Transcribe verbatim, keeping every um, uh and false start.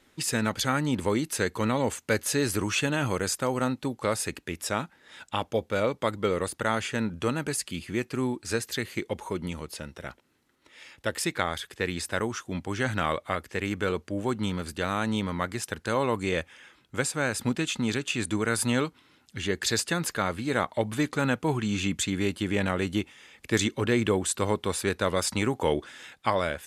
se na přání dvojice konalo v peci zrušeného restaurantu Classic Pizza a popel pak byl rozprášen do nebeských větrů ze střechy obchodního centra. Taxikář, který starouškům požehnal a který byl původním vzděláním magistr teologie, ve své smuteční řeči zdůraznil, že křesťanská víra obvykle nepohlíží přívětivě na lidi, kteří odejdou z tohoto světa vlastní rukou, ale v